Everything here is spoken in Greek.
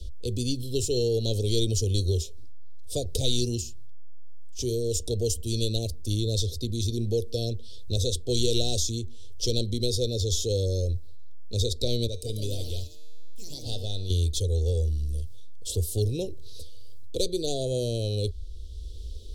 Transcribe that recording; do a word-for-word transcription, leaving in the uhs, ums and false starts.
επειδή τούτος ο μαυρογέριμος ο λίγος φακαΐρους και ο σκοπός του είναι να έρθει, να σας χτυπήσει την πόρτα, να σας πογελάσει και να μπει μέσα να σας, να σας κάνει με τα κρεμμυδάκια αβάνι, ξέρω εγώ, στο φούρνο, πρέπει να